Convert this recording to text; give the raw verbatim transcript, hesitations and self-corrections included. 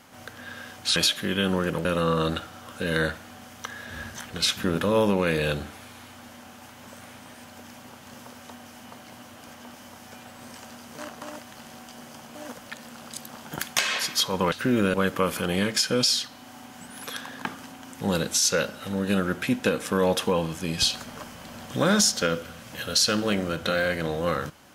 So I screwed in, we're going to get on there. I'm going to screw it all the way in. So it's all the way through that, wipe off any excess, and let it set. And we're going to repeat that for all twelve of these. The last step in assembling the diagonal arm